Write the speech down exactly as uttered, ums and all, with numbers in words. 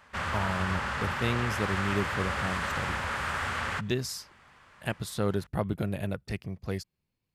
on the things that are needed for the home study. This episode is probably going to end up taking place